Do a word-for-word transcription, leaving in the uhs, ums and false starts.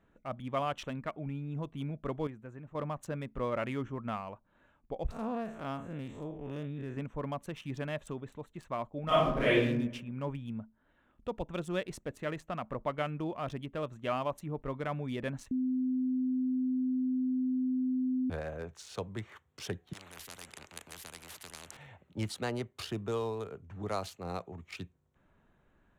a bývalá členka unijního týmu pro boj s dezinformacemi pro Radiožurnál. Po obsahu dezinformace šířené v souvislosti s válkou na Ukrajině ničím novým. To potvrzuje i specialista na propagandu a ředitel vzdělávacího programu Jeden svět. Co bych předtím... Nicméně přibyl důraz na určitý